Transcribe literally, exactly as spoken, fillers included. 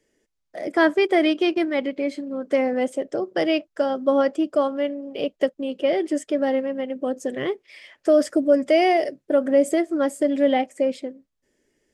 काफी तरीके के मेडिटेशन होते हैं वैसे तो, पर एक अ, बहुत ही कॉमन एक तकनीक है जिसके बारे में मैंने बहुत सुना है, तो उसको बोलते हैं प्रोग्रेसिव मसल रिलैक्सेशन।